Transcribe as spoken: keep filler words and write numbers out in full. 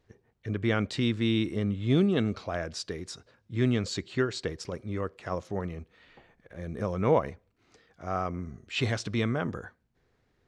and to be on T V in union-clad states, union-secure states like New York, California, and, and Illinois, um, she has to be a member.